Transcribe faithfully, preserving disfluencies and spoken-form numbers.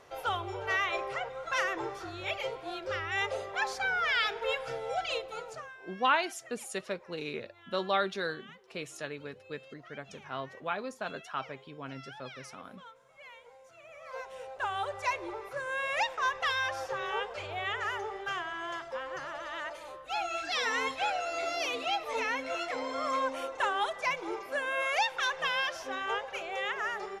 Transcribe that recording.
送来看板骗人的马，那山比湖里的渣。Why specifically the larger case study with, with reproductive health? Why was that a topic you wanted to focus on?